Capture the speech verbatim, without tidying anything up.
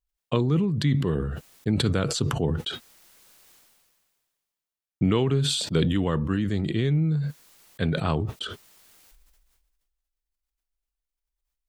a little deeper into that support. Notice that you are breathing in and out.